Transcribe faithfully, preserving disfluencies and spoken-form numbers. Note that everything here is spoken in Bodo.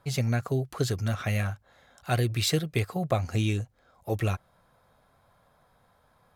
जेंनाखौ फोजोबनो हाया आरो बिसोर बेखौ बांहोयो, अब्ला